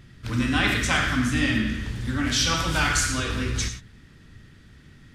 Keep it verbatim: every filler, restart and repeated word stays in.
When the knife attack comes in, you're going to shuffle back slightly.